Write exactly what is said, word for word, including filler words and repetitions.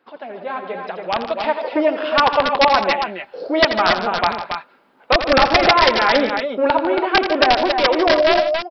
เข้าใจยากเย็นจังวะมันก็แค่เคลี้ยงข้าวก้อนๆเนี่ยเคลี้ยงมาถูกปะแล้วกูรับไม่ได้ไงกูรับไม่ได้กูแดกก๋วยเตี๋ยวอยู่